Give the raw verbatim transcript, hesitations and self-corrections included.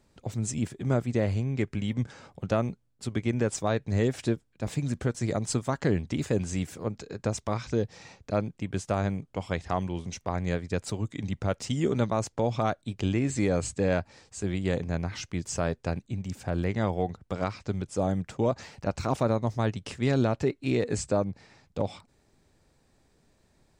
offensiv immer wieder hängen geblieben und dann zu Beginn der zweiten Hälfte, da fingen sie plötzlich an zu wackeln, defensiv, und das brachte dann die bis dahin doch recht harmlosen Spanier wieder zurück in die Partie und dann war es Borja Iglesias, der Sevilla in der Nachspielzeit dann in die Verlängerung brachte mit seinem Tor. Da traf er dann nochmal die Querlatte, ehe es dann doch